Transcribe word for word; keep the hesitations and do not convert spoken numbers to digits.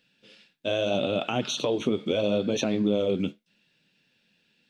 uh, aangeschoven uh, bij zijn uh,